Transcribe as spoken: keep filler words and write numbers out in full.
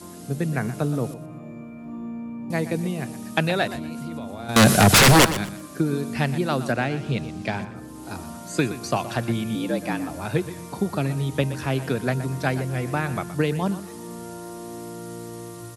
มันเป็นหนังตลกไงกันเนี่ยอันนี้แหละที่ที่บอกว่าพระบุตรนะคือแทนที่เราจะได้เห็นการสืบสอบคดีนี้โดยการแบบว่าเฮ้ยคู่กรณีเป็นใครเกิดแรงจูงใจยังไงบ้างแบบเรมอน